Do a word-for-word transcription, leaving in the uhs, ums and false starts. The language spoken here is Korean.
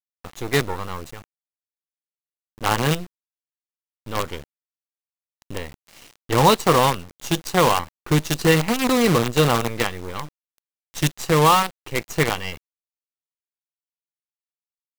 앞쪽에 뭐가 나오죠? 나는 너를. 네. 영어처럼 주체와 그 주체의 행동이 먼저 나오는 게 아니고요. 주체와 객체 간에